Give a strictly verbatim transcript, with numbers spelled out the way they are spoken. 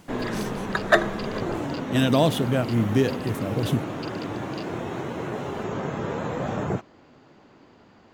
And it also got me bit if I wasn't